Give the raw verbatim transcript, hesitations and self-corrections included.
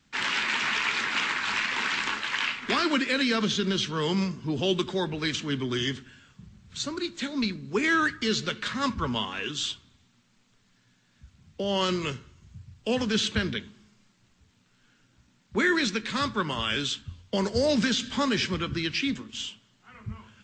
Why would any of us in this room who hold the core beliefs we believe, somebody tell me where is the compromise on all of this spending? Where is the compromise on all this punishment of the achievers?